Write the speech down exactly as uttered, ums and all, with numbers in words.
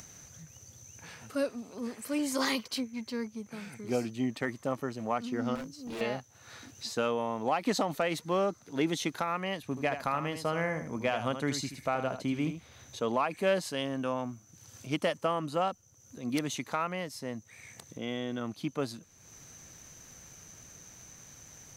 But please like Junior Turkey Thumpers. Go to Junior Turkey Thumpers and watch mm-hmm. your hunts. Yeah. yeah. So um, like us on Facebook. Leave us your comments. We've, We've got, got comments, comments on there. We've got, got hunt three sixty-five dot T V. So like us and um, hit that thumbs up and give us your comments and and um, keep us